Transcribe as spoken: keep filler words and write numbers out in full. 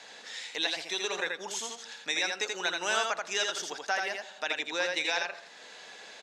en la gestión de los recursos mediante una nueva partida presupuestaria para que puedan llegar